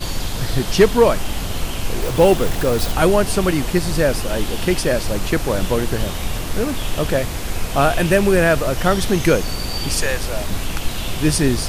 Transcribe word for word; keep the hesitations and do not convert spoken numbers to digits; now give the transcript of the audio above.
Chip Roy, Boba goes, I want somebody who kisses ass, like, kicks ass like Chip Roy. I'm voting for him. Really? Okay. Uh, and then we're going to have uh, Congressman Good. He says, uh, this is